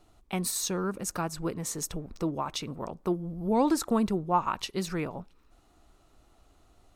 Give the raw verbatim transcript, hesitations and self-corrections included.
and serve as God's witnesses to the watching world. The world is going to watch Israel